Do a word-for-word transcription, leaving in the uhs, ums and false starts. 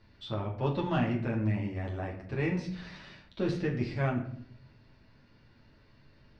Απότομα ήταν οι I Like Trends, το Steady Hand